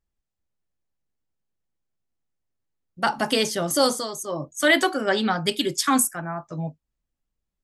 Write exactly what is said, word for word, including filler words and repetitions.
バ、バケーション。そうそうそう。それとかが今できるチャンスかなと思って。